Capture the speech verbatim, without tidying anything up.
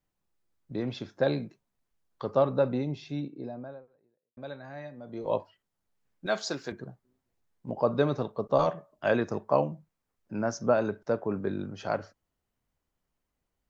بيمشي في تلج، القطار ده بيمشي الى ما لا نهايه، ما بيوقفش. نفس الفكره، مقدمه القطار علية القوم، الناس بقى اللي بتاكل بالمش عارف